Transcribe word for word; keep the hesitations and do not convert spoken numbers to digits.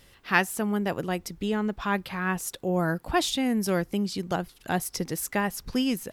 has someone that would like to be on the podcast or questions or things you'd love us to discuss, please